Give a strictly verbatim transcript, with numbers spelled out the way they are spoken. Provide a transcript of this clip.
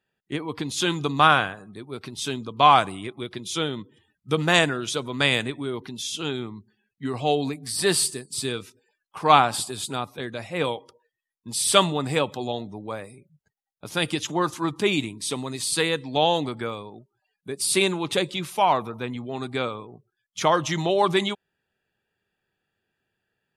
It will consume the mind. It will consume the body. It will consume the manners of a man. It will consume your whole existence if Christ is not there to help and someone help along the way. I think it's worth repeating. Someone has said long ago that sin will take you farther than you want to go, charge you more than you